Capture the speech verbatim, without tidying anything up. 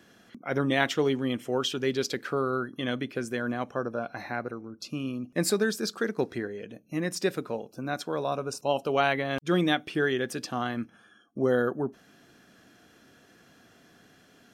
either naturally reinforced or they just occur, you know, because they are now part of a, a habit or routine. And so there's this critical period, and it's difficult. And that's where a lot of us fall off the wagon. During that period, it's a time where we're